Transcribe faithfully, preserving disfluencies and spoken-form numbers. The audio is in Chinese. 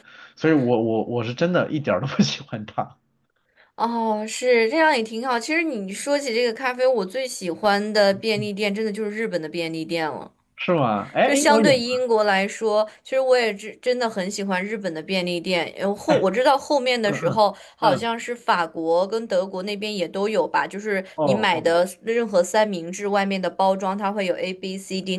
所以我我我是真的一点儿都不喜欢它。哦，是这样也挺好。其实你说起这个咖啡，我最喜欢的便利店真的就是日本的便利店了。是吗？就哎，我相对有个，英国来说，其实我也真真的很喜欢日本的便利店。然后后哎，我知道后面的嗯嗯时候，好嗯，像是法国跟德国那边也都有吧，就是哦你买哦的任何三明治外面的包装，它会有 A B C D